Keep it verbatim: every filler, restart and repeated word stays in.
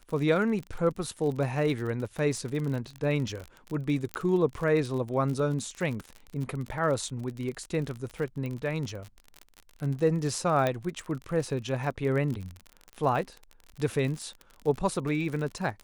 For the only purposeful behavior in the face of imminent danger would be the cool appraisal of one's own strength in comparison with the extent of the threatening danger, and then decide which would presage a happier ending: flight, defense, or possibly even attack.